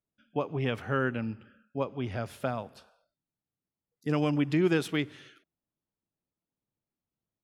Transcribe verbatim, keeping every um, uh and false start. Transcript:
what we have heard and what we have felt. You know, when we do this, we